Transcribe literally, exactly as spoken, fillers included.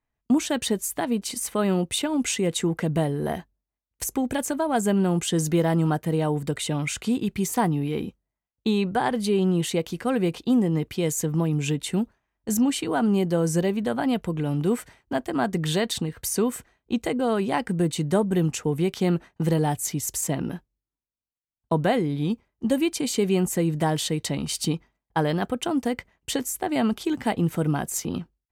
Muszę przedstawić swoją psią przyjaciółkę Bellę. Współpracowała ze mną przy zbieraniu materiałów do książki i pisaniu jej. I bardziej niż jakikolwiek inny pies w moim życiu zmusiła mnie do zrewidowania poglądów na temat grzecznych psów i tego, jak być dobrym człowiekiem w relacji z psem. O Belli dowiecie się więcej w dalszej części, ale na początek przedstawiam kilka informacji.